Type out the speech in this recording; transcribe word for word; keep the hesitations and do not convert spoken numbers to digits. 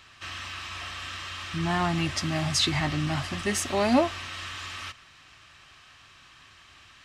Now I need to know, has she had enough of this oil?